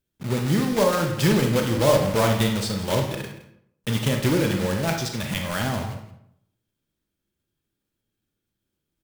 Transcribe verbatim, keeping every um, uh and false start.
when you are doing what you love, and Bryan Danielson loved it, and you can't do it anymore, you're not just going to hang around.